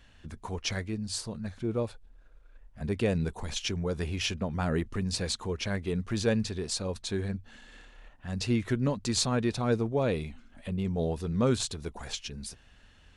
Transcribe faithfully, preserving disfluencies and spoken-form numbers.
the Korchagins, thought Nekhludov. And again the question whether he should not marry Princess Korchagin presented itself to him, and he could not decide it either way, any more than most of the questions.